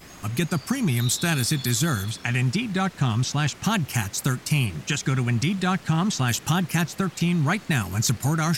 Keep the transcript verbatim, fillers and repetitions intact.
of get the premium status it deserves at Indeed.com slash Podcats13. Just go to Indeed.com slash Podcats13 right now and support our